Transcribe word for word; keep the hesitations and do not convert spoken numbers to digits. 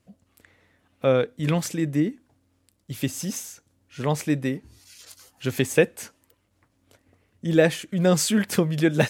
Euh, il lance les dés, il fait six, je lance les dés, je fais sept. Il lâche une insulte au milieu de la